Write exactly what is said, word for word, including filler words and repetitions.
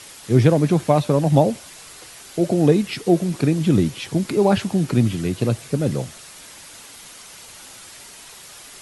Eu geralmente eu faço ela normal, ou com leite, ou com creme de leite. Com, eu acho que com creme de leite ela fica melhor.